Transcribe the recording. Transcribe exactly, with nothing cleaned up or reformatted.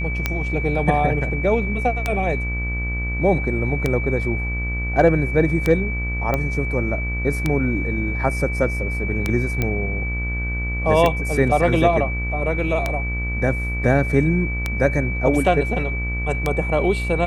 ما تشوفوش، لكن لو ما مش متجوز مثلا عادي. ممكن ممكن لو كده اشوفه. انا بالنسبه لي في فيلم معرفش انت شفته ولا لا، اسمه ال- الحاسه السادسه، بس بالانجليزي اسمه ذا اه سيكس بتاع سينس، حاجه الراجل زي كده. الاقرع، بتاع الراجل الاقرع. ده ف- ده فيلم، ده كان طب اول استنى فيلم. استنى، ما, ما تحرقوش عشان